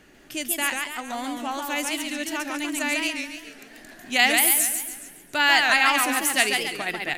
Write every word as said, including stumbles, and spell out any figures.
Kids, Kids that, that alone qualifies you to do a talk on anxiety? Yes, but I also have studied it quite a bit.